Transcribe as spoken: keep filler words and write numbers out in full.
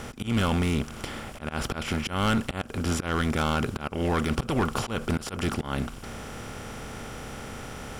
email me at askpastorjohn at desiring god dot org and put the word clip in the subject line.